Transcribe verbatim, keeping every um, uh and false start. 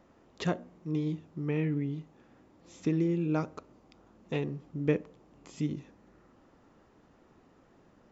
Chutney Mary Similac and Betsy